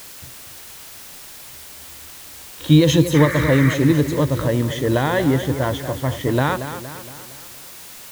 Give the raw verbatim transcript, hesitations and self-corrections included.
כי יש את צורת החיים שלי וצורת החיים שלה, יש את ההשקפה שלה,